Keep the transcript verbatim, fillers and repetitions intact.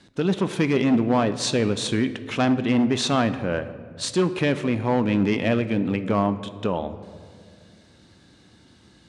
The little figure in the white sailor suit clambered in beside her, still carefully holding the elegantly garbed doll.